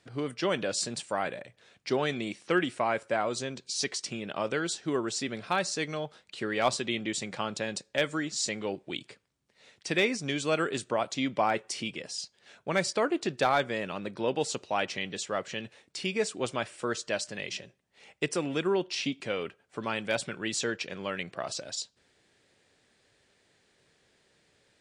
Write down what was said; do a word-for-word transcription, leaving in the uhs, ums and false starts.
who have joined us since Friday. Join the thirty-five thousand sixteen others who are receiving high-signal, curiosity-inducing content every single week. Today's newsletter is brought to you by Tegus. When I started to dive in on the global supply chain disruption, Tegus was my first destination. It's a literal cheat code for my investment research and learning process.